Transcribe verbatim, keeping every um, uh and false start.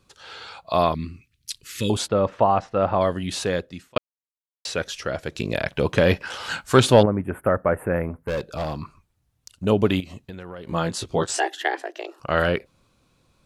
um, FOSTA, FOSTA, however you say it, the Sex Trafficking Act, okay? First of all, let me just start by saying that um, nobody in their right mind supports sex trafficking, all right?